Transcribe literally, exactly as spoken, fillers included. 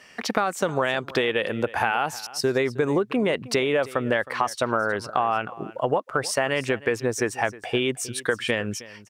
talked about some ramp data in the past. So they've been looking at data from their customers on what percentage of businesses have paid subscriptions